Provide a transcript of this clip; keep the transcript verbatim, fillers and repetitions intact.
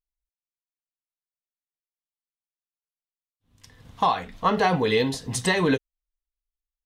Hi, I'm Dan Williams, and today we're looking